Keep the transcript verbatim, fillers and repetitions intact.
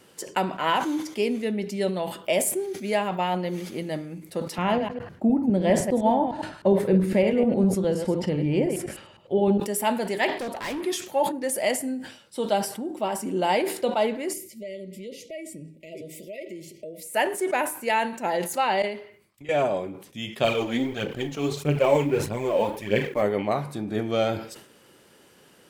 Am Abend gehen wir mit dir noch essen. Wir waren nämlich in einem total guten Restaurant auf Empfehlung unseres Hoteliers. Und das haben wir direkt dort eingesprochen, das Essen, sodass du quasi live dabei bist, während wir speisen. Also freu dich auf San Sebastian Teil zwei. Ja, und die Kalorien der Pinchos verdauen, das haben wir auch direkt mal gemacht, indem wir